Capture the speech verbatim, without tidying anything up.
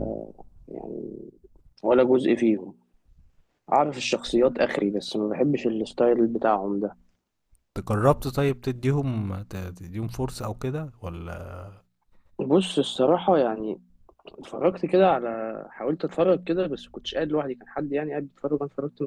يعني ولا جزء فيهم. عارف الشخصيات اخري، بس ما بحبش الستايل بتاعهم ده. جربت طيب تديهم ت- تديهم فرصة او كده ولا؟ بص الصراحة يعني اتفرجت كده على، حاولت اتفرج كده بس كنتش قاعد لوحدي، كان حد يعني قاعد بيتفرج وانا اتفرجت